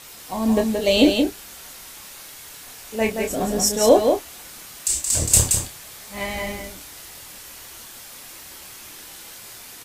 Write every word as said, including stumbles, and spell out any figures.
on the flame like this on the stove, and